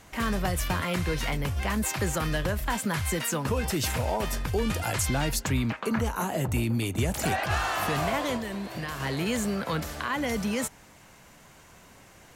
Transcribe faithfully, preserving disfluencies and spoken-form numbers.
Karnevalsverein durch eine ganz besondere Fastnachtssitzung. Kultig vor Ort und als Livestream in der A R D Mediathek. Für Närrinnen, Nahalesen und alle, die es